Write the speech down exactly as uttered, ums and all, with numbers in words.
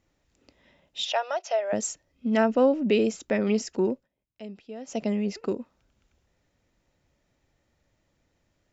Shamah Terrace, Naval Base Primary School and Peirce Secondary School.